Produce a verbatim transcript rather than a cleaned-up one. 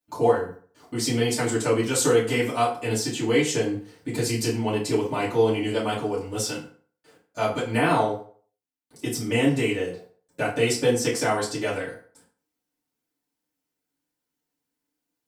court. We've seen many times where Toby just sort of gave up in a situation because he didn't want to deal with Michael and he knew that Michael wouldn't listen. Uh, but now it's mandated that they spend six hours together.